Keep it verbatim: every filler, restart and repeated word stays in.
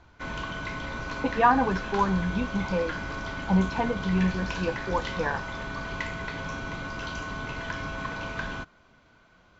Pityana was born in Uitenhage and attended the University of Fort Hare.